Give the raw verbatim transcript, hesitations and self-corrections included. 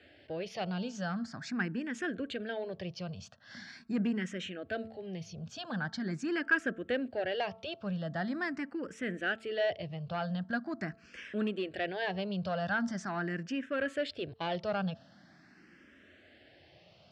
Apoi să analizăm, sau și mai bine să-l ducem la un nutriționist. E bine să și notăm cum ne simțim în acele zile ca să putem corela tipurile de alimente cu senzațiile eventual neplăcute. Unii dintre noi avem intoleranțe sau alergii fără să știm, altora ne